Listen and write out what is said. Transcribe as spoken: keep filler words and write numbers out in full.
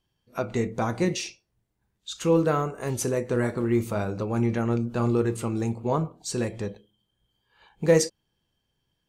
update package, scroll down and select the recovery file, the one you download, downloaded from link one, select it. Guys,